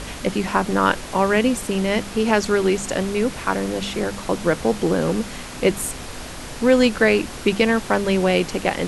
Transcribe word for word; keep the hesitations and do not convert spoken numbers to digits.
If you have not already seen it, he has released a new pattern this year called Ripple Bloom. It's really great, beginner-friendly way to get into